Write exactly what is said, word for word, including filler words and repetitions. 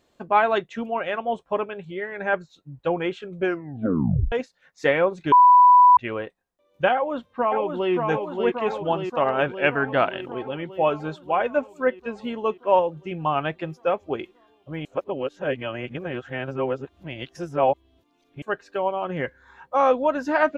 to buy like two more animals, put them in here, and have donation bin place. Sounds good. Do it. That was probably, that was probably the quickest one star I've ever gotten. Wait, let me pause this. Why the frick does he look all demonic and stuff? Wait, I mean, what the what's happening? I mean, his hand is always me. This is all. What the frick's going on here? Uh, what is happening?